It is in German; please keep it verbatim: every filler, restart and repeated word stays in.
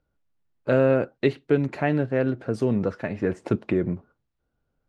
Äh, ich bin keine reelle Person, das kann ich dir als Tipp geben.